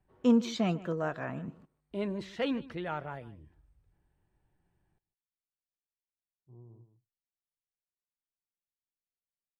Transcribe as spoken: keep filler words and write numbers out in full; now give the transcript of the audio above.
In Schenkelerein. In Schenkelerein.